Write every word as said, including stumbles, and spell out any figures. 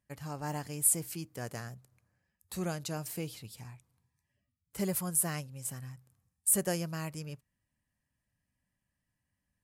ها ورقه سفید دادند. توران جان فکری کرد. تلفن زنگ میزند. صدای مردی می